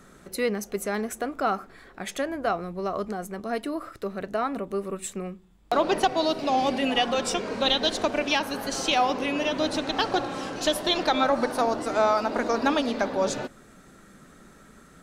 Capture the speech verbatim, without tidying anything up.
Працює на спеціальних станках, а ще недавно була одна з небагатьох, хто гердан робив вручну. Робиться полотно, один рядочок, до рядочка прив'язується ще один рядочок, і так от частинками робиться, от, наприклад, на мені також.